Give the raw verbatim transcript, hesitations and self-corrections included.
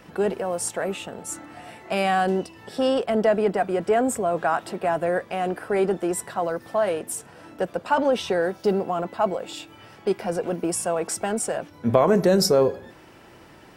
good illustrations. And he and W W Denslow got together and created these color plates that the publisher didn't want to publish because it would be so expensive. Baum and Denslow